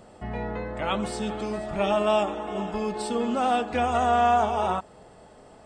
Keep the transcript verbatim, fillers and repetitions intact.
Kam si tu prala bucu naga?